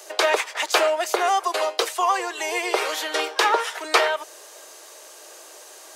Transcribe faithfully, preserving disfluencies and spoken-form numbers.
back at your ex-lover, but before you leave, usually I would never